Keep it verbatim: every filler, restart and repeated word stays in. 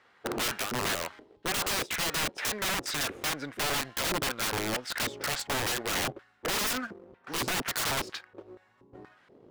we're done now. Let us try about ten minutes and friends and family don't burn their mouths, cause trust me, they will. One, Blizzard Coast.